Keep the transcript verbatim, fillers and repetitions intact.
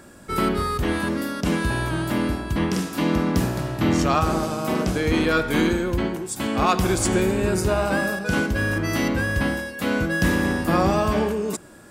Já dei adeus à tristeza, ao